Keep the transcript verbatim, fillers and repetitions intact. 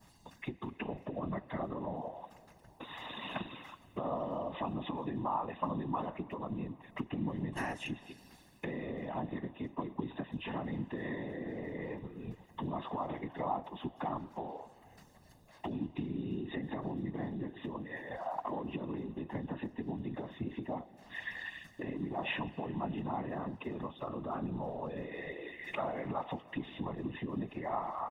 che purtroppo quando accadono uh, fanno solo del male, fanno del male a tutto l'ambiente, a tutto il movimento calcistico, eh, anche perché poi questa sinceramente è una squadra che tra l'altro sul campo punti senza punti di prendere azione, oggi avrebbe trentasette punti in classifica, eh, mi lascia un po' immaginare anche lo stato d'animo e la, la fortissima delusione che ha